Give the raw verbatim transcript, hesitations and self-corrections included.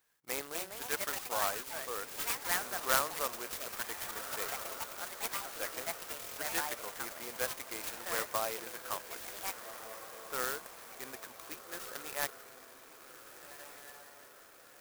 Mainly, the difference lies, first, in the grounds on which the prediction is based. Second, the difficulty of the investigation whereby it is accomplished. Third, in the completeness and the accuracy